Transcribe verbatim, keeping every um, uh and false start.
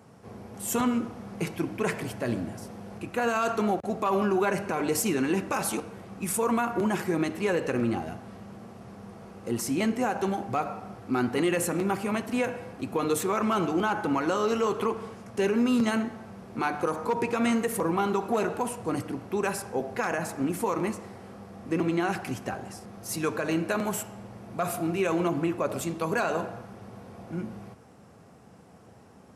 Son estructuras cristalinas, que cada átomo ocupa un lugar establecido en el espacio y forma una geometría determinada. El siguiente átomo va a mantener esa misma geometría y cuando se va armando un átomo al lado del otro, terminan macroscópicamente formando cuerpos con estructuras o caras uniformes denominadas cristales. Si lo calentamos va a fundir a unos mil cuatrocientos grados.